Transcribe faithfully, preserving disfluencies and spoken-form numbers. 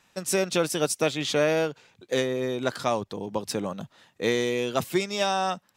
צ'לסי רצתה שישאר, לקחה אותו, ברצלונה. רפיניה